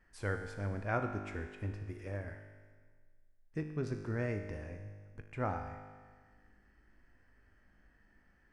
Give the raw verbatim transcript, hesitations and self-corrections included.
service I went out of the church into the air. It was a grey day, but dry.